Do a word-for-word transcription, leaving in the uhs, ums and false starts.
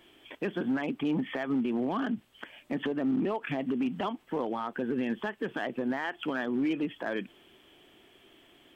This was nineteen seventy-one. And so the milk had to be dumped for a while because of the insecticides. And that's when I really started